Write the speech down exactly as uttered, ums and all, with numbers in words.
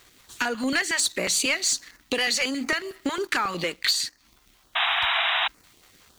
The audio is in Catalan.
Algunes espècies presenten un càudex.